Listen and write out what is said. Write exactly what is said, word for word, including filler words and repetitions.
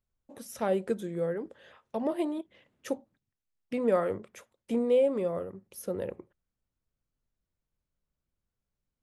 saygı duyuyorum. Ama hani çok bilmiyorum, çok dinleyemiyorum sanırım.